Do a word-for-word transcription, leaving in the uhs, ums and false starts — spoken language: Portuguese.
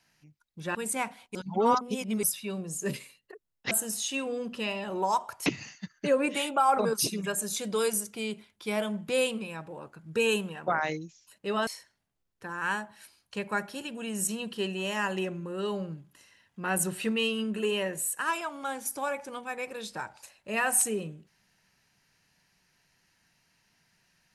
Já, pois é, eu nome de meus filmes. Assisti um que é Locked. Eu me dei mal nos meus filmes. Assisti dois que, que eram bem meia boca, bem meia boca. Quais? Eu acho, tá? Que é com aquele gurizinho que ele é alemão, mas o filme é em inglês. Ah, é uma história que tu não vai nem acreditar. É assim,